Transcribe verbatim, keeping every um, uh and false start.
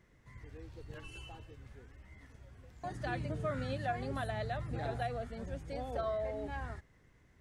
Starting for me learning Malayalam because I was interested, so